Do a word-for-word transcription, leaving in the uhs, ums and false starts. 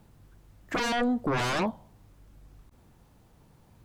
中国